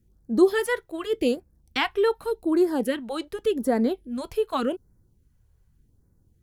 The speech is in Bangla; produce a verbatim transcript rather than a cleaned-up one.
দুহাজার কুড়িতে এক লক্ষ কুড়ি হাজার বৈদ্যুতিক যানের নথিকরণ